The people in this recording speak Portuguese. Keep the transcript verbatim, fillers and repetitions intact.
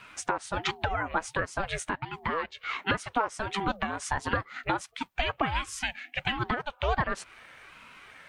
Situação de dor, uma situação de instabilidade, uma situação de mudanças, né? Nossa, que tempo é esse que tem mudado toda a nossa...